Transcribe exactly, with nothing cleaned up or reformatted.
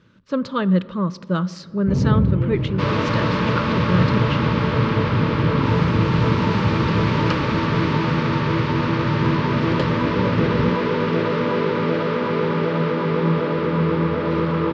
Some time had passed thus, when the sound of approaching footsteps attracted my attention.